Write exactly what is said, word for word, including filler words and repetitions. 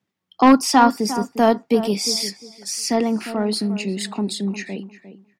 Old South is the third biggest selling frozen juice concentrate.